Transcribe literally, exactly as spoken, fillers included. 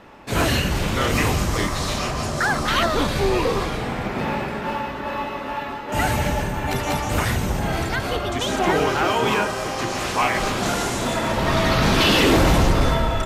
On your face. Destroy all your defiance.